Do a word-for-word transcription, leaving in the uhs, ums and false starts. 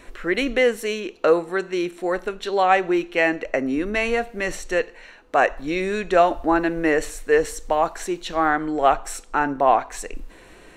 pretty busy over the fourth of July weekend, and you may have missed it, but you don't want to miss this BoxyCharm Luxe unboxing.